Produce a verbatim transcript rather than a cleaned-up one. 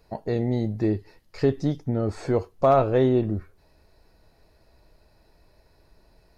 émis des critiques ne furent pas réélus.